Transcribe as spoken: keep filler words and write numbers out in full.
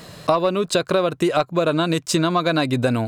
ಅವನು ಚಕ್ರವರ್ತಿ ಅಕ್ಬರನ ನೆಚ್ಚಿನ ಮಗನಾಗಿದ್ದನು.